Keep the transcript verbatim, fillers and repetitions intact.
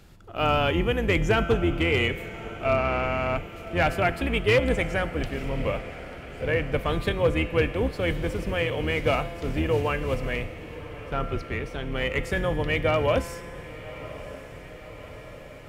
Uh, even in the example we gave, uh, yeah, so actually we gave this example if you remember, right? The function was equal to, so if this is my omega, so zero, one was my sample space and my xn of omega was